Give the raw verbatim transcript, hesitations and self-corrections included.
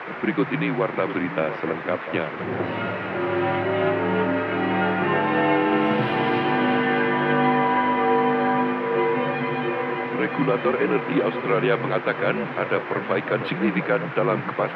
Berikut ini warta berita selengkapnya. Regulator energi Australia mengatakan ada perbaikan signifikan dalam kepastian